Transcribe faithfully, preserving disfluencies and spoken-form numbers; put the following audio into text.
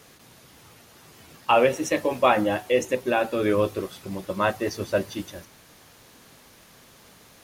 A veces se acompaña este plato de otros como tomates o salchichas.